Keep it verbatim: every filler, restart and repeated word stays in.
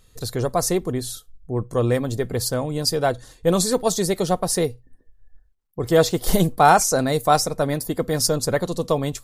que eu já passei por isso, por problema de depressão e ansiedade. Eu não sei se eu posso dizer que eu já passei, porque eu acho que quem passa, né, e faz tratamento fica pensando, será que eu estou totalmente